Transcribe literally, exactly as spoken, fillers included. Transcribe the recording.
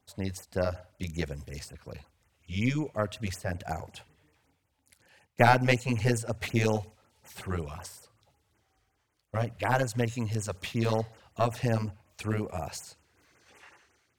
needs to be given, basically. You are to be sent out. God making his appeal through us. Right? God is making his appeal of him through us.